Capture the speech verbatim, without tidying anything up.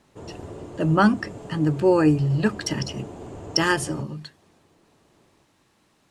The monk and the boy looked at him, dazzled.